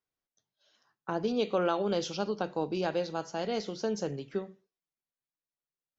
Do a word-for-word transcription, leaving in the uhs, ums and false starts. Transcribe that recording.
Adineko lagunez osatutako bi abesbatza ere zuzentzen ditu.